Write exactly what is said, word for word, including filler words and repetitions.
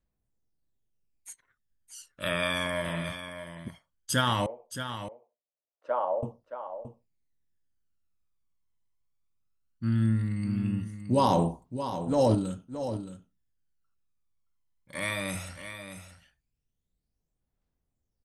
Eh, ciao, ciao. Ciao, ciao. Mm, Mm, wow, wow, LOL, LOL. Eh,